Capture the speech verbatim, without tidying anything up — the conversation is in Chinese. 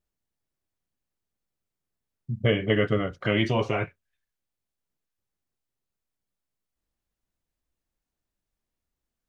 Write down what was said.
对，那个真的隔一座山。